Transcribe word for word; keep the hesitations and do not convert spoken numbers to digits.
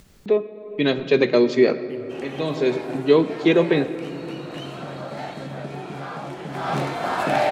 y una fecha de caducidad. Entonces, yo quiero pensar